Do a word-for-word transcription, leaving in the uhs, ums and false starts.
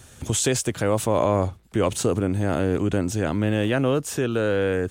proces, det kræver for at blive optaget på den her øh, uddannelse her. Men øh, jeg nåede til, øh,